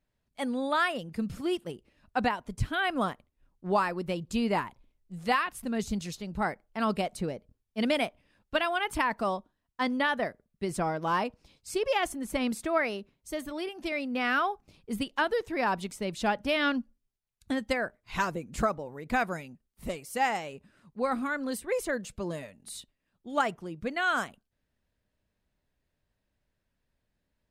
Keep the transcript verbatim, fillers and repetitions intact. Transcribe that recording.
and lying completely about the timeline. Why would they do that? That's the most interesting part, and I'll get to it in a minute. But I want to tackle another bizarre lie. C B S in the same story says the leading theory now is the other three objects they've shot down and that they're having trouble recovering, they say, were harmless research balloons, likely benign.